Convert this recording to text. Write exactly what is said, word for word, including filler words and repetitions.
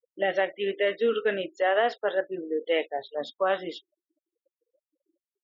les activitats organitzades per les biblioteques, les quals disposen